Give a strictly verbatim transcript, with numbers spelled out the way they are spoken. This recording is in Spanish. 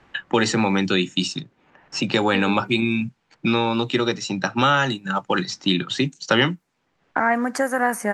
por ese momento difícil. Así que bueno, más bien no, no quiero que te sientas mal y nada por el estilo, ¿sí? ¿Está bien? Ay, muchas gracias.